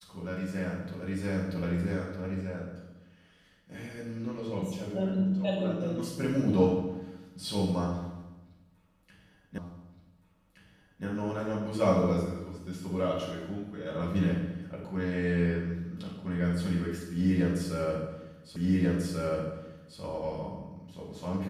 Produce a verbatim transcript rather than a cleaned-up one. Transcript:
La risento, la risento, la risento, la risento. Eh, non lo so, cioè, hanno spremuto, insomma, ne hanno, ne hanno abusato con questo poraccio che comunque alla fine alcune, alcune canzoni tipo Experience, Experience, so, so, so anche